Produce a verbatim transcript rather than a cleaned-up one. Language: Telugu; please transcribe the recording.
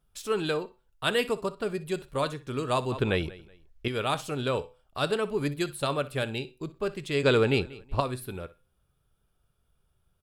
రాష్ట్రంలో అనేక కొత్త విద్యుత్ ప్రాజెక్టులు రాబోతున్నాయి. ఇవి రాష్ట్రంలో అదనపు విద్యుత్ సామర్థ్యాన్ని ఉత్పత్తి చేయగలవని భావిస్తున్నారు.